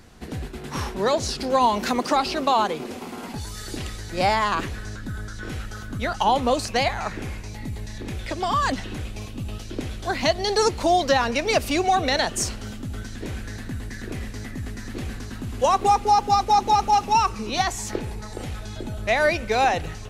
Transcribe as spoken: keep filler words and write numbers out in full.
Real strong, come across your body. Yeah. You're almost there. Come on. We're heading into the cool down. Give me a few more minutes. Walk, walk, walk, walk, walk, walk, walk, walk. Yes. Very good.